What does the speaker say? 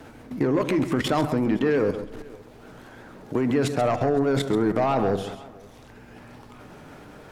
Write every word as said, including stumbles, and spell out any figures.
You're looking for something to do. We just had a whole list of revivals.